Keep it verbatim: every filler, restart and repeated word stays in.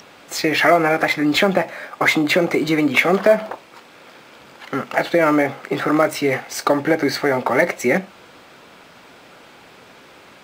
Trzy szalone lata siedemdziesiąte, osiemdziesiąte i dziewięćdziesiąte. A tutaj mamy informację: skompletuj swoją kolekcję.